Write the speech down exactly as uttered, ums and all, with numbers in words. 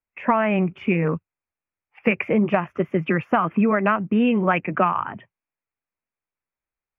trying to fix injustices yourself. You are not being like a God.